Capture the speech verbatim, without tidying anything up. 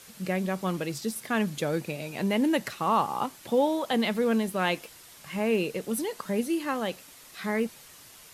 ganged up on, but he's just kind of joking. And then in the car, Paul and everyone is like, hey, it wasn't it crazy how like Harry